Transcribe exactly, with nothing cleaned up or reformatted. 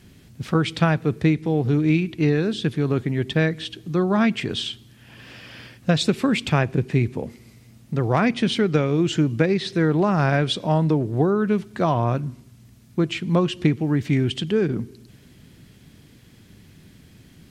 The first type of people who eat is, if you look in your text, the righteous. That's the first type of people. The righteous are those who base their lives on the Word of God, which most people refuse to do.